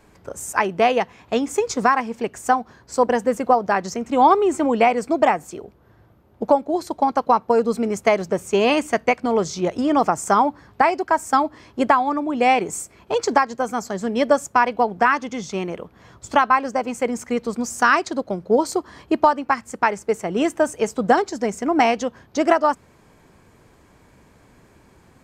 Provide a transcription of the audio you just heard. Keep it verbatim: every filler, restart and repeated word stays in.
A ideia é incentivar a reflexão sobre as desigualdades entre homens e mulheres no Brasil. O concurso conta com o apoio dos Ministérios da Ciência, Tecnologia e Inovação, da Educação e da ONU Mulheres, entidade das Nações Unidas para a Igualdade de Gênero. Os trabalhos devem ser inscritos no site do concurso e podem participar especialistas, estudantes do ensino médio, de graduação.